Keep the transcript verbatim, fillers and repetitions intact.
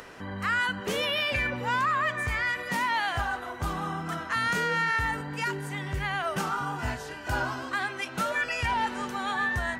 I'll be your bartender. I've got to know I'm the only other woman